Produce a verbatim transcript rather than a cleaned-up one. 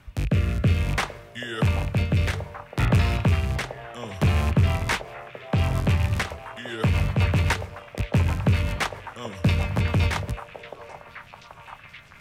Yeah. Uh. Yeah. Uh.